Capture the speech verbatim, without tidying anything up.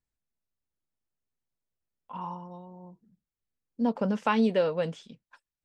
哦，那可能翻译的问题。